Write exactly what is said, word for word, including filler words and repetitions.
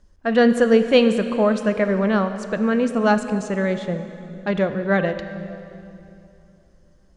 I've done silly things, of course, like everyone else, but money's the last consideration. I don't regret it.